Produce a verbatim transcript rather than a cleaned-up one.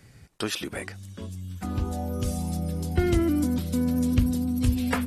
durch Lübeck.